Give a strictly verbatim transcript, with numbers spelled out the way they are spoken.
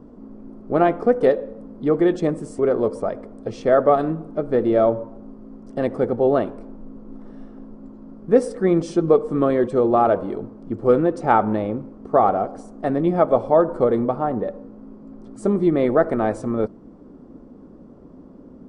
When I click it, you'll get a chance to see what it looks like. A share button, a video, and a clickable link. This screen should look familiar to a lot of you. You put in the tab name, products, and then you have the hard coding behind it. Some of you may recognize some of the